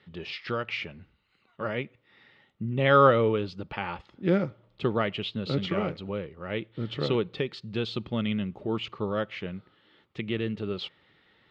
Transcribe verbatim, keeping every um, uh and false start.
destruction, right? Narrow is the path yeah. to righteousness That's in God's right. way, right? That's right. So it takes disciplining and course correction to get into this